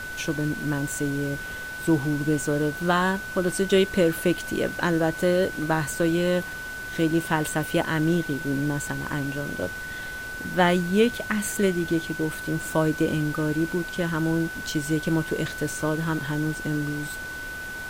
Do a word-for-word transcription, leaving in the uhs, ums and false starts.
شو به منصه ظهور بذاره و خلاصه جای پرفکتیه. البته بحثای خیلی فلسفی عمیقی بود مثلا انجام داد. و یک اصل دیگه که گفتیم فایده انگاری بود که همون چیزیه که ما تو اقتصاد هم هنوز امروز